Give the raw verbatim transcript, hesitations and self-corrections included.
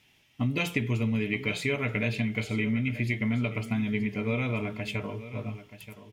Ambdós tipus de modificació requereixen que s'elimini físicament la pestanya limitadora de la caixa roll.